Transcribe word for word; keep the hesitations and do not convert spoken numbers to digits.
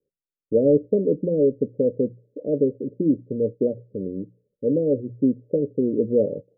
While some admired the prophet's other accused him of blasphemy, and now he seeks sanctuary abroad.